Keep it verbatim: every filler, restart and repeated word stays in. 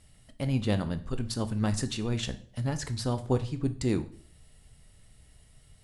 Any gentleman put himself in my situation and ask himself what he would do.